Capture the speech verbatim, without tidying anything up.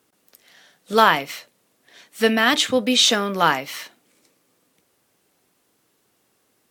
Live. The match will be shown live.